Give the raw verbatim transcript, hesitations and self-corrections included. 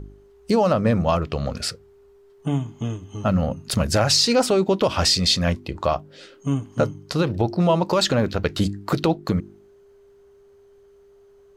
ような面もあると思うんです。うんうんうん、あの、つまり雑誌がそういうことを発信しないっていうか、うんうん、例えば僕もあんま詳しくないけど、例えば TikTok